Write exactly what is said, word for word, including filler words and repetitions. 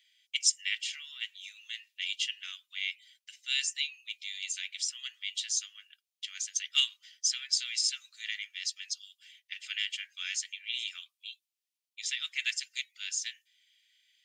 It's natural and human nature now where the first thing we do is like if someone mentions someone to us and say, oh, so and so is so good at investments or at financial advice and he really helped me. You say, okay, that's a good person.